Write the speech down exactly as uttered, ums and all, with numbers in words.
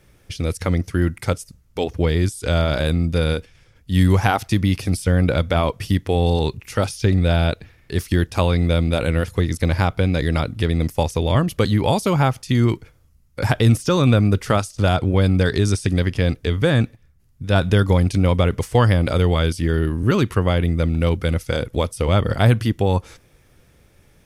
that's coming through cuts both ways. Uh, and the you have to be concerned about people trusting that if you're telling them that an earthquake is going to happen, that you're not giving them false alarms. But you also have to instill in them the trust that when there is a significant event, that they're going to know about it beforehand. Otherwise, you're really providing them no benefit whatsoever. I had people